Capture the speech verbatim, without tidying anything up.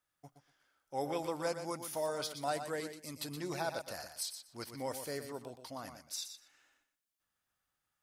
Or will the redwood forest migrate into new habitats with more favorable climates?